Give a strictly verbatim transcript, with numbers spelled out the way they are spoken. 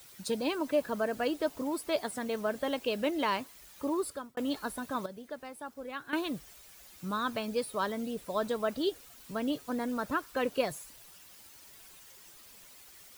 जॾहिं मूंखे ख़बर पई त क्रूज़ ते असांजे वरितल केबिन लाइ क्रूज़ कंपनी असां खां वधीक पैसा फुरिया आहिनि, मां पंहिंजे सुवालनि जी फ़ौज वठी वञी उन्हनि मथां कड़कियसि।